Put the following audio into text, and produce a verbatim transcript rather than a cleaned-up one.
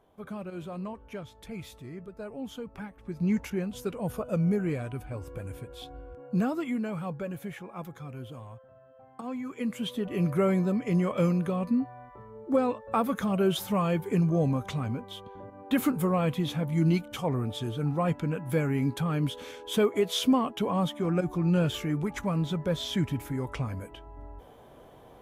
Avocados are not just tasty, but they're also packed with nutrients that offer a myriad of health benefits. Now that you know how beneficial avocados are, are you interested in growing them in your own garden? Well, avocados thrive in warmer climates. Different varieties have unique tolerances and ripen at varying times, so it's smart to ask your local nursery which ones are best suited for your climate.